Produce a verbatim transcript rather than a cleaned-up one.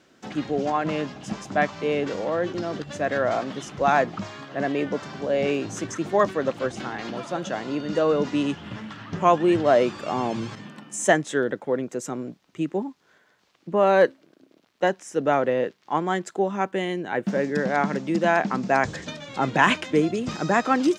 people wanted, expected, or, you know, et cetera. I'm just glad that I'm able to play sixty-four for the first time, or Sunshine, even though it'll be probably like um, censored according to some people. But that's about it. Online school happened. I figured out how to do that. I'm back. I'm back, baby. I'm back on YouTube.